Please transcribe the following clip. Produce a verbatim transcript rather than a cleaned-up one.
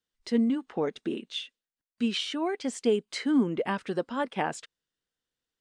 to Newport Beach. Be sure to stay tuned after the podcast